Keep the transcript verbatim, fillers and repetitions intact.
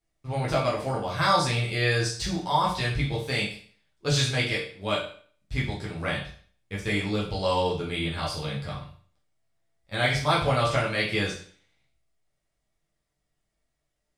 when we talk about affordable housing is too often people think, let's just make it what people can rent if they live below the median household income. And I guess my point I was trying to make is